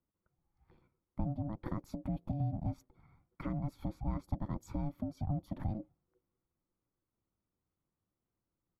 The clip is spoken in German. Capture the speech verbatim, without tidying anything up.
Wenn die Matratze durchgelegen ist, kann es fürs Erste bereits helfen, sie umzudrehen.